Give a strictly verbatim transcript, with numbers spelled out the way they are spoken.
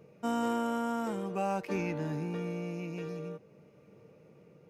बाकी नहीं